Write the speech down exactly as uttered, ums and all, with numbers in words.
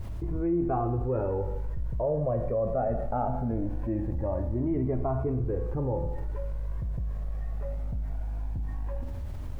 Rebound as well. Oh my god, that is absolutely stupid, guys. We need to get back into this. Come on.